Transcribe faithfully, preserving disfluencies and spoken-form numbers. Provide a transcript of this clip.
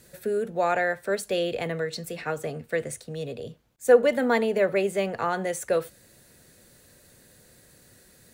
food, water, first aid, and emergency housing for this community. So with the money they're raising on this GoFundMe,